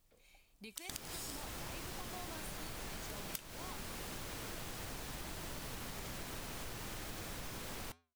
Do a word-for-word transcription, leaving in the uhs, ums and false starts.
リクエスト曲のライブパフォーマンスに会場へ。